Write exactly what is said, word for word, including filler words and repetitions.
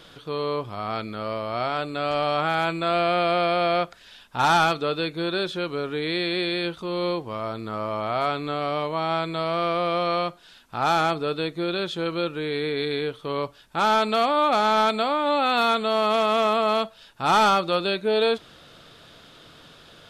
Hano, hano, hano, Avda de Kodesh Berichu, hano, hano, hano, Avda de Kodesh Berichu, hano, hano, hano, Avda de Kodesh